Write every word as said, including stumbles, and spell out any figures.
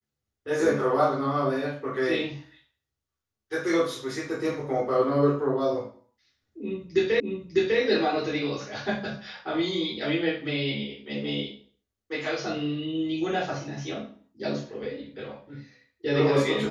Es de probar, ¿no? A ver, porque Sí. ya tengo suficiente tiempo como para no haber probado. Mm, depe depende, hermano, te digo, o sea, a mí a mí me me me me me causan ninguna fascinación, ya los probé y pero ya Pero dejé de pues con, cho- verlo.